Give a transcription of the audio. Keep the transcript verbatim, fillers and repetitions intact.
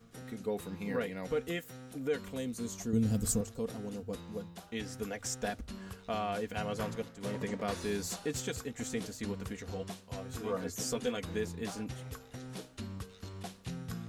could go from here, right. you know. But if their claims is true and have the source code, I wonder what, what is the next step. Uh, if Amazon's going to do anything about this. It's just interesting to see what the future holds, obviously. Right. Something like this isn't